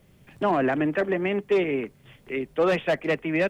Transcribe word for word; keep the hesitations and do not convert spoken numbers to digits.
No, lamentablemente eh, toda esa creatividad